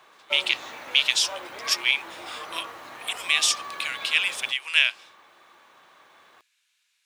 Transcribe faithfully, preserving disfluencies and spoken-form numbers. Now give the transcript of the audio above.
Mega, mega sur på Bruce Wayne, og endnu mere sur på Karen Kelly, fordi hun er